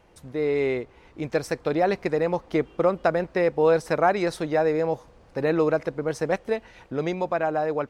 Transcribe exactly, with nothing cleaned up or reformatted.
de intersectoriales que tenemos que prontamente poder cerrar y eso ya debemos tenerlo durante el primer semestre. Lo mismo para la de Hualpén.